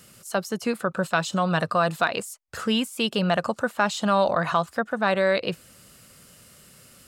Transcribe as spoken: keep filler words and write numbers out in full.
substitute for professional medical advice. Please seek a medical professional or healthcare provider if